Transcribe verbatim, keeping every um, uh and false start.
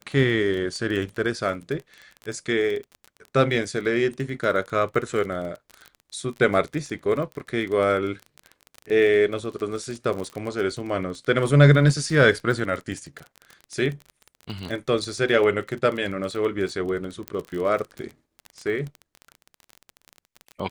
que sería interesante es que también se le identificara a cada persona su tema artístico, ¿no? Porque igual eh, nosotros necesitamos como seres humanos, tenemos una gran necesidad de expresión artística, ¿sí? Ujú. Entonces sería bueno que también uno se volviese bueno en su propio arte, ¿sí?